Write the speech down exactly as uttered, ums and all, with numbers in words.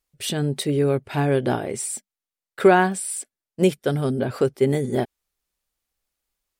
To Your Paradise. Crass nittonhundrasjuttionio.